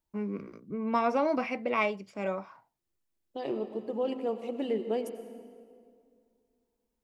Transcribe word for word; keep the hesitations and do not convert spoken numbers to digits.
م- معظمه بحب العادي بصراحة. طيب كنت بقولك لو بتحب السبايس.